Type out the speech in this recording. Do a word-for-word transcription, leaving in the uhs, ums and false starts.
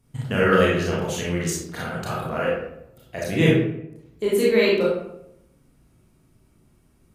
No, it really is no bullshitting. We just kind of talk about it as we do. It's a great book.